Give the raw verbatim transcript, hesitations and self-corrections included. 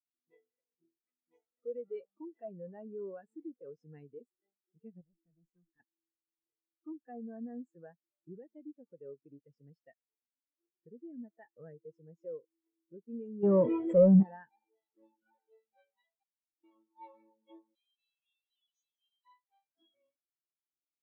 これで今回の内容はすべておしまいです。いかがだったでしょうか。今回のアナウンスは岩田理香子でお送りいたしました。それではまたお会いいたしましょう。ごきげんよう。さようなら。